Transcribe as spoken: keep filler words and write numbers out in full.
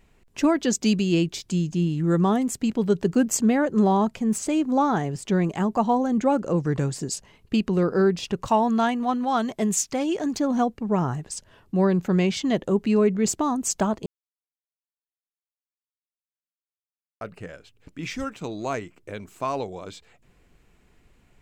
Georgia's D B H D D reminds people that the Good Samaritan Law can save lives during alcohol and drug overdoses. People are urged to call nine one one and stay until help arrives. More information at opioid response dot in. Podcast. Be sure to like and follow us